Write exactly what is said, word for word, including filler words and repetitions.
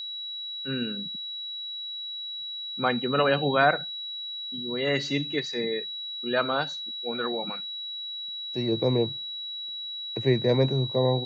Mm, Man, yo me lo voy a jugar y voy a decir que se lea más Wonder Woman. Sí, yo también. Definitivamente buscaba